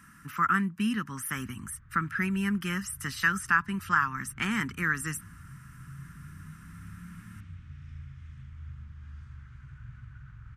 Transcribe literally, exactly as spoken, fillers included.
For unbeatable savings, from premium gifts to show-stopping flowers and irresistible.